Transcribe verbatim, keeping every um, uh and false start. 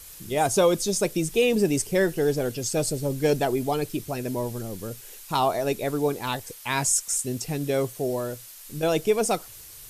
Yeah, so it's just like these games and these characters that are just so, so, so good that we want to keep playing them over and over. How, like, everyone act, asks Nintendo for... They're like, give us a